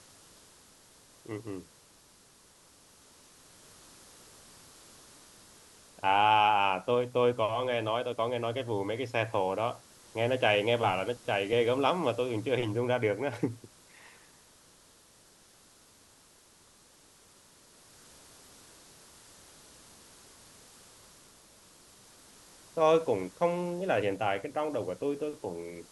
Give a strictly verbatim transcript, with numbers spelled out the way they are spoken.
Ừm, ừm. À, à, tôi tôi có nghe nói tôi có nghe nói cái vụ mấy cái xe thồ đó, nghe nó chạy, nghe bảo là nó chạy ghê gớm lắm mà tôi cũng chưa hình dung ra được nữa. Tôi cũng không, nghĩa là hiện tại cái trong đầu của tôi tôi cũng